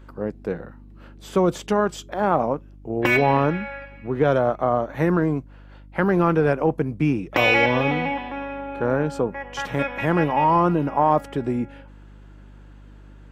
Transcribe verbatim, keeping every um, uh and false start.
right there. So it starts out one. We got a uh, hammering, hammering onto that open B. A one. Okay, so just ha hammering on and off to the